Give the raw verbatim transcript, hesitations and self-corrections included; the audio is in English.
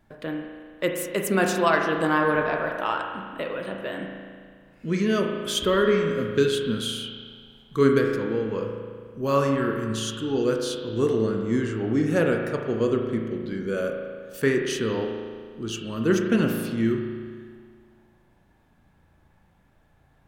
And it's it's much larger than I would have ever thought it would have been. Well, you know, starting a business, going back to Lola, while you're in school, that's a little unusual. We've had a couple of other people do that. Fayette Chill was one. There's been a few.